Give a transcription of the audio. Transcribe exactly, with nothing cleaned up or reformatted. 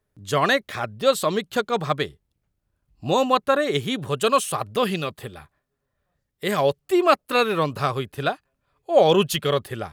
ଜଣେ ଖାଦ୍ୟ ସମୀକ୍ଷକ ଭାବେ, ମୋ ମତରେ ଏହି ଭୋଜନ ସ୍ୱାଦହୀନ ଥିଲା। ଏହା ଅତିମାତ୍ରାରେ ରନ୍ଧା ହୋଇଥିଲା ଓ ଅରୁଚିକର ଥିଲା।